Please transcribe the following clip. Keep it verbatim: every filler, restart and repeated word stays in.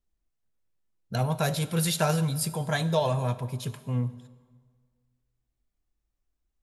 Dá vontade de ir para os Estados Unidos e comprar em dólar lá, porque, tipo, com